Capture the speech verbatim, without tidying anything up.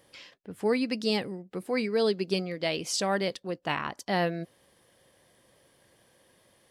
Before you begin, before you really begin your day, start it with that. Um,